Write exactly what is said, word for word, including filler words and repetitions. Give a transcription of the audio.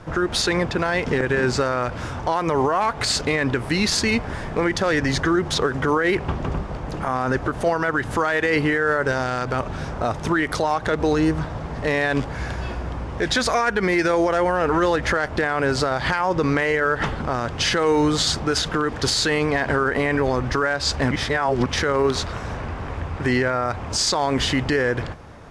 Group singing tonight. It is uh, On the Rocks and Divisi. Let me tell you, these groups are great. Uh, they perform every Friday here at uh, about uh, three o'clock, I believe. And it's just odd to me, though, what I want to really track down is uh, how the mayor uh, chose this group to sing at her annual address, and how chose the uh, song she did.